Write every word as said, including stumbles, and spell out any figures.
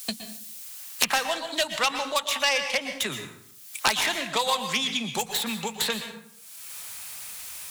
If I want to know Brahman, what should I attend to? I shouldn't go on reading books and books and